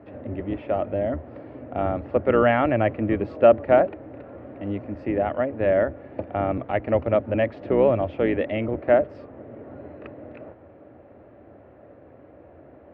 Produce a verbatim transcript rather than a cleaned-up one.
and give you a shot there. Um, flip it around and I can do the stub cut, and you can see that right there. Um, I can open up the next tool and I'll show you the angle cuts.